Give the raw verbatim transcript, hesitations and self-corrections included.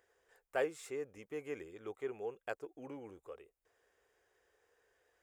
তাই সে দ্বীপে গেলে লোকের মন এত উড়ু উড়ু করে।